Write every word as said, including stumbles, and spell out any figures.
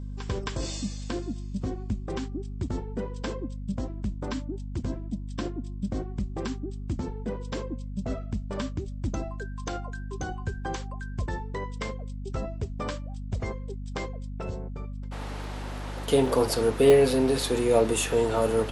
Game console repairs. In this video I'll be showing how to